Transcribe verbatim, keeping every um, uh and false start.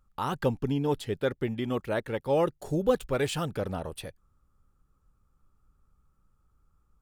આ કંપનીનો છેતરપિંડીનો track record ખૂબ જ પરેશાન કરનારો છે.